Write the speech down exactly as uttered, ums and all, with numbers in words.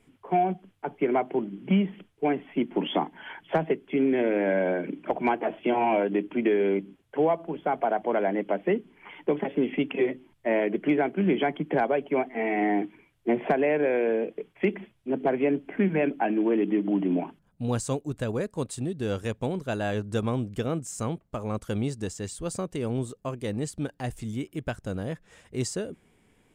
compte actuellement pour dix virgule six pour cent. Ça, c'est une euh, augmentation de plus de trois pour cent par rapport à l'année passée. Donc, ça signifie que euh, de plus en plus, les gens qui travaillent, qui ont un, un salaire euh, fixe, ne parviennent plus même à nouer les deux bouts du mois. Moisson Outaouais continue de répondre à la demande grandissante par l'entremise de ses soixante et onze organismes affiliés et partenaires, et ce,